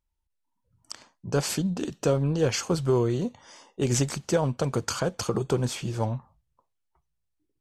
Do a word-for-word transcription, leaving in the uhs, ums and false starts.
Dafydd est emmené à Shrewsbury et exécuté en tant que traître l'automne suivant.